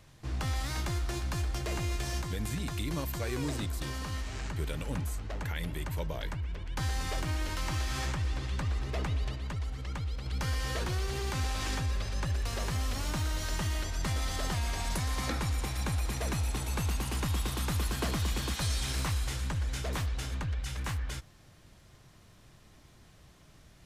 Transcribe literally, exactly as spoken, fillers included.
Wenn Sie GEMA-freie Musik suchen, führt an uns kein Weg vorbei.